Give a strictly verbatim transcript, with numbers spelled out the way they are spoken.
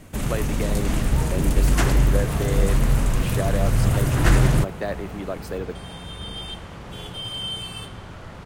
played the game and you missed Red Dead, shout outs, like that if you like stay to the